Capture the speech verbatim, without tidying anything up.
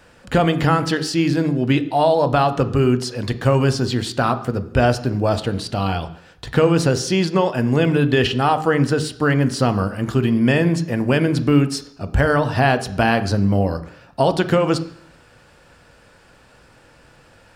Coming concert season will be all about the boots, and Tecovas is your stop for the best in Western style. Tecovas has seasonal and limited edition offerings this spring and summer, including men's and women's boots, apparel, hats, bags, and more. All Tecovas